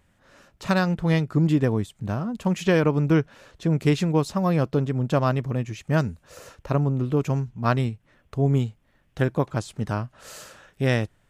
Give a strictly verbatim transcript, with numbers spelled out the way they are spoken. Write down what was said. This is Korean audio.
차량 통행 금지되고 있습니다. 청취자 여러분들 지금 계신 곳 상황이 어떤지 문자 많이 보내주시면 다른 분들도 좀 많이 도움이 될 것 같습니다. 예,